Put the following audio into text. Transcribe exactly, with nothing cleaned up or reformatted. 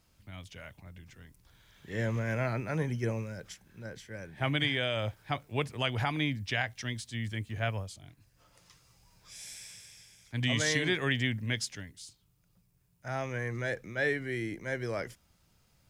Now it's Jack when I do drink. Yeah, man, I, I need to get on that that strategy. How many? Uh, how what? Like, how many Jack drinks do you think you had last night? And do you I mean, shoot it or do you do mixed drinks? I mean, may, maybe maybe like